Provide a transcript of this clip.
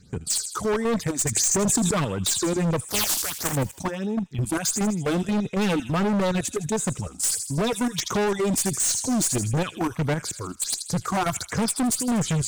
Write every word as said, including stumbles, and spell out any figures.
Corient has extensive knowledge spanning the full spectrum of planning, investing, lending, and money management disciplines. Leverage Corient's exclusive network of experts to craft custom solutions